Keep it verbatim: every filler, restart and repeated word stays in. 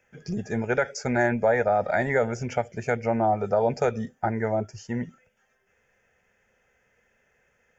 Mitglied im redaktionellen Beirat einiger wissenschaftlicher Journale, darunter die Angewandte Chemie.